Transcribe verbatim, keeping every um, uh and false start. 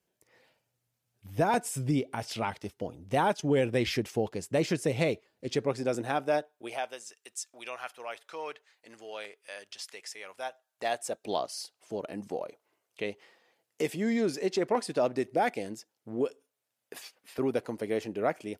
That's the attractive point. That's where they should focus. They should say, hey, HAProxy doesn't have that. We have this. It's we don't have to write code. Envoy uh, just takes care of that. That's a plus for Envoy. Okay. If you use HAProxy to update backends w- through the configuration directly,